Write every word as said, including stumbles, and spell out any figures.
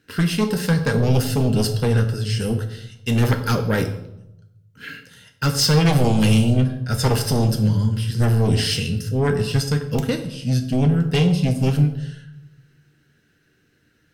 Appreciate the fact that while the film does play it up as a joke, it never outright, outside of Elaine, outside of Sloane's mom, she's never really shamed for it. It's just like, okay, she's doing her thing, she's living